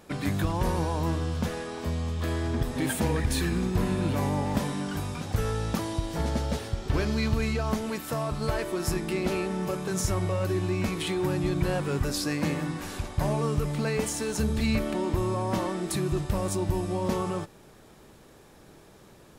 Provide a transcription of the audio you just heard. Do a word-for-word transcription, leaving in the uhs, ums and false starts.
Be gone before too long. When we were young, we thought life was a game, but then somebody leaves you and you're never the same. All of the places and people belong to the puzzle, but one of